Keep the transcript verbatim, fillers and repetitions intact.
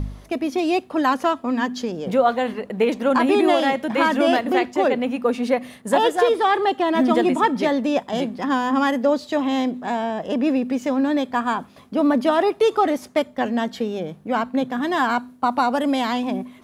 के पीछे ये खुलासा होना चाहिए, जो अगर देशद्रोह नहीं भी हो रहा है तो देशद्रोह हाँ, मैन्युफैक्चर करने की कोशिश है। एक चीज और मैं कहना चाहूँगी बहुत जल्दी, हाँ, हमारे दोस्त जो हैं एबीवीपी से, उन्होंने कहा जो मेजॉरिटी को रिस्पेक्ट करना चाहिए, जो आपने कहा ना आप पावर में आए हैं